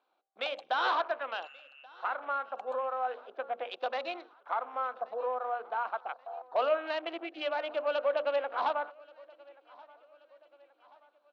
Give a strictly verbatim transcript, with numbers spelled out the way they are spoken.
මේ දාහතටම කර්මාන්ත පුරවරවල් එකකට එක බැගින් කර්මාන්ත පුරවරවල් දාහතක් කොළොන් නැඹිලි පිටියේ වණික පොළ ගොඩක වෙල කහවත්